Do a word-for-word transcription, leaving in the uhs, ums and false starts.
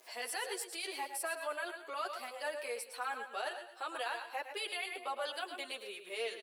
Hazel steel hexagonal cloth hanger के स्थान पर हमरा हैप्पीडेंट बबलगम डिलीवरी भेल।